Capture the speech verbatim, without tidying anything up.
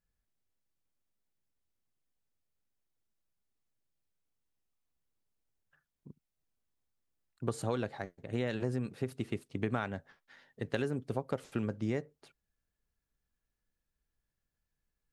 بص هقول لك حاجه، هي لازم خمسين خمسين، بمعنى انت لازم تفكر في الماديات